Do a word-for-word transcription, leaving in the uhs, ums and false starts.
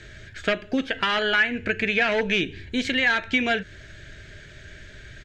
सब कुछ ऑनलाइन प्रक्रिया होगी, इसलिए आपकी मर्जी